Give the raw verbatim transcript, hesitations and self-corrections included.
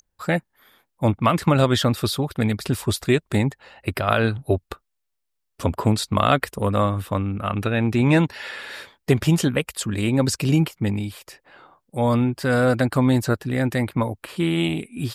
Und manchmal habe ich schon versucht, wenn ich ein bisschen frustriert bin, egal ob vom Kunstmarkt oder von anderen Dingen, den Pinsel wegzulegen, aber es gelingt mir nicht. Und äh, dann komme ich ins Atelier und denke mir, okay, ich